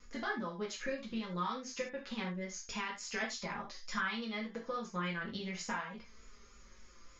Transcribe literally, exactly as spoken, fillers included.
The bundle, which proved to be a long strip of canvas, Tad stretched out, tying an end of the clothesline on either side.